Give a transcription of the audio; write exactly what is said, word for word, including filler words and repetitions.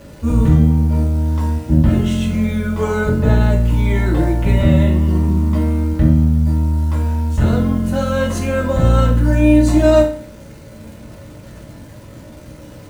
Wish you were back here again. Sometimes your mind dreams you